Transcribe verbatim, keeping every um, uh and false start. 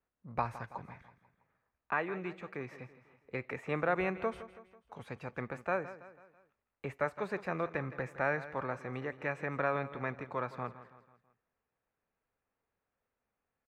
vas a comer. Hay un dicho que dice, el que siembra vientos, cosecha tempestades. ¿Estás cosechando tempestades por la semilla que has sembrado en tu mente y corazón